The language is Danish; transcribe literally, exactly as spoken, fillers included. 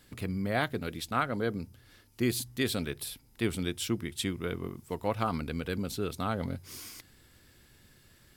Man kan mærke, når de snakker med dem, det er, det er, sådan lidt, det er jo sådan lidt subjektivt, hvor godt har man det med dem, man sidder og snakker med.